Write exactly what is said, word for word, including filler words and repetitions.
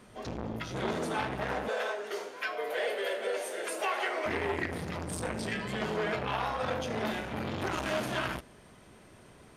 She's like heaven, but baby, this is fucking weed. Said she'd do it all again.